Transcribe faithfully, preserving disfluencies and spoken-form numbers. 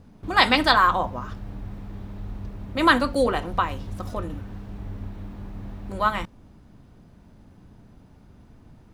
เมื่อไหร่แม่งจะลาออกวะไม่มันก็กูแหละต้องไปสักคนหนึ่งมึงว่าไง